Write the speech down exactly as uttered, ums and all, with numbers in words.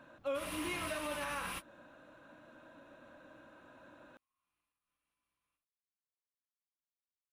เออกูรีบเลยวันน่ะ